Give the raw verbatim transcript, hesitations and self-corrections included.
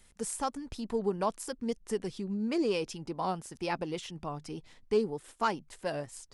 The Southern people will not submit to the humiliating demands of the Abolition Party. They will fight first.